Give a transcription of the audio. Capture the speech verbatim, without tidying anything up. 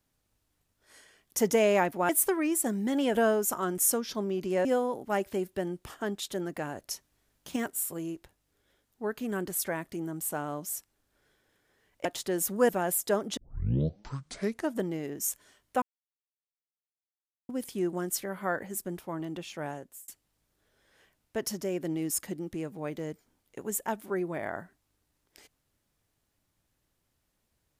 Today I've watched. It's the reason many of those on social media feel like they've been punched in the gut, can't sleep, working on distracting themselves. Etched as with us, don't just partake of the news. The with you once your heart has been torn into shreds. But today the news couldn't be avoided. It was everywhere.